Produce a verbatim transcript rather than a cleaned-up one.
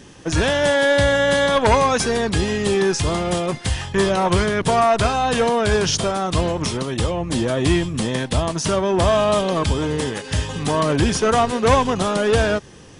восемь исов. Я выпадаю из штанов, живьем я им не дамся в лапы. Молись, рандомное.